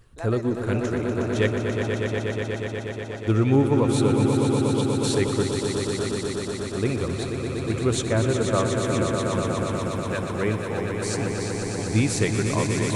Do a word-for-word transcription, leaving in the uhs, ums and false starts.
Telugu country objected the removal of certain sacred lingams which were scattered about the that the rainfall would cease. These sacred objects